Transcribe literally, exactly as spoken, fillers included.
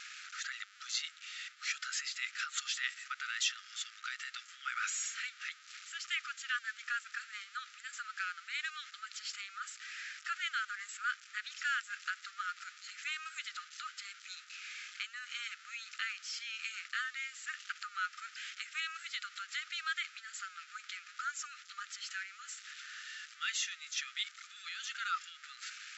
ふたりで無事目標達成して完走して、また来週の放送を迎えたいと思います。はい、はい、そしてこちらナビカーズカフェの皆様からのメールもお待ちしています。カフェのアドレスはナビカーズアットマーク エフエム 富士 ドット ジェーピー ナビカーズ アットマーク エフエム 富士 ドット ジェーピー まで皆さんのご意見ご感想をお待ちしております。毎週日曜日午後よじからオープンする